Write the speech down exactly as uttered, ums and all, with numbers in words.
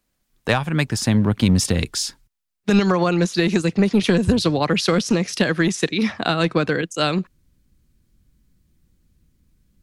They often make the same rookie mistakes. The number one mistake is like making sure that there's a water source next to every city, uh, like whether it's um